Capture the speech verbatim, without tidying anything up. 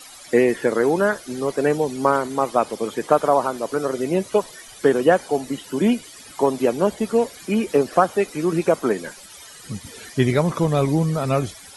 eh, se reúna, no tenemos más, más datos, pero se está trabajando a pleno rendimiento, pero ya con bisturí, con diagnóstico y en fase quirúrgica plena. Y digamos con algún análisis